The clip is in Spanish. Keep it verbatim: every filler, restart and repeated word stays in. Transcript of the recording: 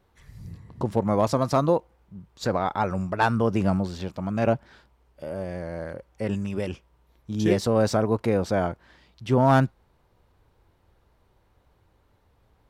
conforme vas avanzando, se va alumbrando, digamos, de cierta manera, eh, el nivel. Y sí. eso es algo que, o sea, yo antes